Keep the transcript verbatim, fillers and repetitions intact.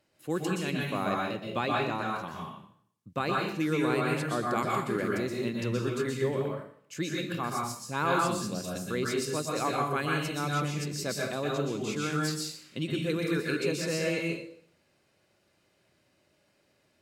fourteen ninety-five at byte dot com. Byte clear aligners are doctor-directed and delivered to your door. Treatment costs thousands less than braces, plus they offer financing options, accept eligible insurance, and you can pay with your H S A